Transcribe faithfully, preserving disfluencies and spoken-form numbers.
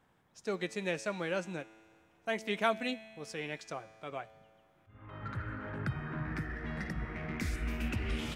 Still gets in there somewhere, doesn't it? Thanks for your company. We'll see you next time. Bye-bye.